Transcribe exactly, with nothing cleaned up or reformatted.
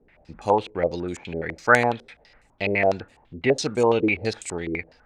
in post-revolutionary France, and Disability History